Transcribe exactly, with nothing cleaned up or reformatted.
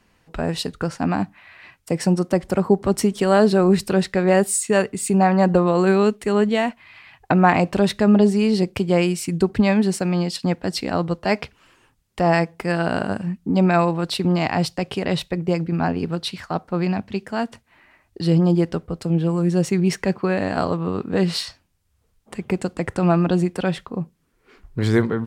úplne všetko sama. Tak som to tak trochu pocítila, že už troška viac si na mňa dovolujú tí ľudia. A ma aj troška mrzí, že keď aj si dupnem, že sa mi niečo nepáči alebo tak, tak uh, nemajú voči mne až taký rešpekt, jak by mali voči chlapovi napríklad. Že hneď je to potom, že Luisa si vyskakuje, alebo vieš, takéto, tak to ma mrzí trošku. Že